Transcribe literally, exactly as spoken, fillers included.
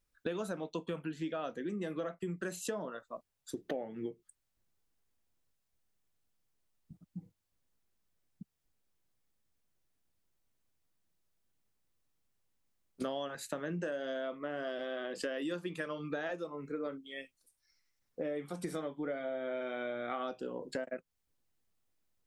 le cose molto più amplificate, quindi ancora più impressione fa, suppongo. No, onestamente a me, cioè io finché non vedo non credo a niente. Eh, infatti sono pure ateo, cioè